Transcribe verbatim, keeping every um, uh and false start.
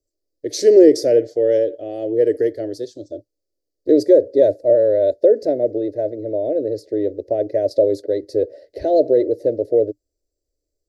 extremely excited for it. Uh, we had a great conversation with him. It was good. Yeah. Our uh, third time, I believe, having him on in the history of the podcast. Always great to calibrate with him before the